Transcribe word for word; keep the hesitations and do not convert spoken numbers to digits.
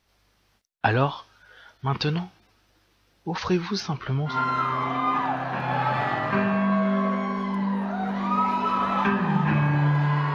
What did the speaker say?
Alors, maintenant, offrez-vous simplement...